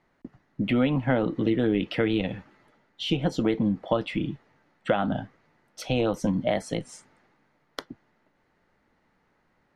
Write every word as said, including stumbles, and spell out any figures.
During her literary career, she has written poetry, drama, tales and essays.